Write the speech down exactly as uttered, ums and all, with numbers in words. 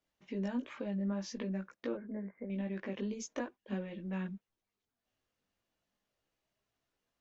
ciudad fue además redactor del semanario carlista "La Verdad".